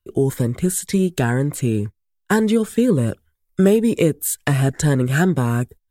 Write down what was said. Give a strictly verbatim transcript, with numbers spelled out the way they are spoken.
authenticity guarantee. And you'll feel it. Maybe it's a head-turning handbag,